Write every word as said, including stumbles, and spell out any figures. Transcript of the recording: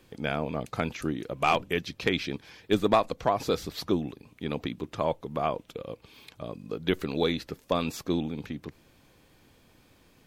now in our country about education is about the process of schooling. You know, people talk about uh, uh, the different ways to fund schooling. People